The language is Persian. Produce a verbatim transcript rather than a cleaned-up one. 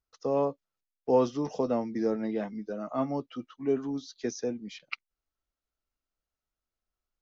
تا با زور خودمو بیدار نگه میدارم، اما تو طول روز کسل میشم.